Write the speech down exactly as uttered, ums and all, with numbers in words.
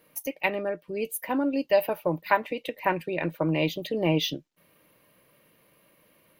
Domestic animal breeds commonly differ from country to country and from nation to nation.